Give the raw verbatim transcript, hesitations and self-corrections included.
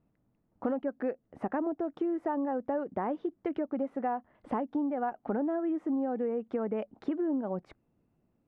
この曲、坂本九さんが歌う大ヒット曲ですが、最近ではコロナウイルスによる影響で気分が落ち込み